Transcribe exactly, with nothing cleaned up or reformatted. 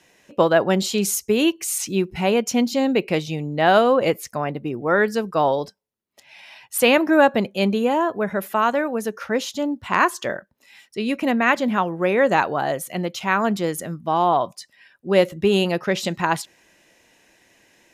That when she speaks, you pay attention because you know it's going to be words of gold. Sam grew up in India, where her father was a Christian pastor. So you can imagine how rare that was and the challenges involved with being a Christian pastor.